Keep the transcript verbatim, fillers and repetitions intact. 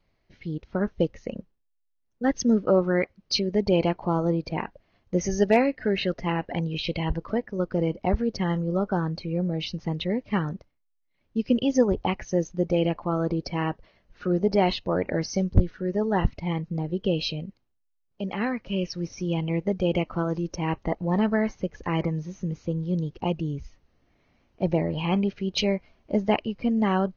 feed for fixing. Let's move over to the Data Quality tab. This is a very crucial tab and you should have a quick look at it every time you log on to your Merchant Center account. You can easily access the Data Quality tab through the dashboard or simply through the left-hand navigation. In our case, we see under the Data Quality tab that one of our six items is missing unique I Ds. A very handy feature is that you can now